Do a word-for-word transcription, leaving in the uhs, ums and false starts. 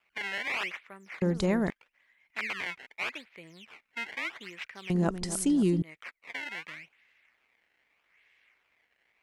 and memories from Sir Derek, and among other things, he says he is coming up to see you next Saturday.